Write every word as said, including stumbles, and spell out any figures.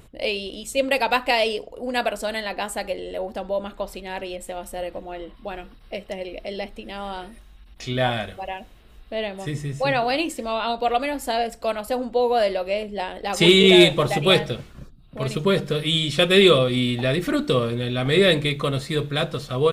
Y, y siempre capaz que hay una persona en la casa que le gusta un poco más cocinar y ese va a ser como el, bueno, este es el, el destinado a claro. preparar. Veremos. Sí, sí, sí. Bueno, buenísimo. Por lo menos sabes, conoces un poco de lo que es la, la cultura. Sí, por supuesto. Por buenísimo. supuesto. Y ya te digo, y la disfruto en la medida en que he conocido platos, sabores.